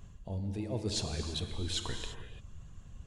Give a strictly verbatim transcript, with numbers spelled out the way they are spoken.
On the other side was a postscript.